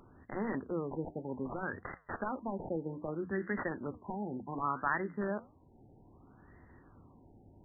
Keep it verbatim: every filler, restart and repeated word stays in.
and irresistible dessert. Start by saving thirty-three percent with Payne on all body care